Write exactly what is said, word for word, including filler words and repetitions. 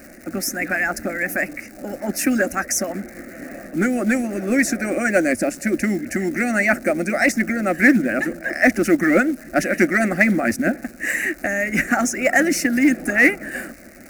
Hvordan jeg var at jeg fikk. Og utrolig takksom. Nu nu lyser du ögonen alltså to to to gröna jacka men du är inte gröna briller alltså är det så grön alltså är det grön hemma is, ne? Eh ja alltså jag älskar lite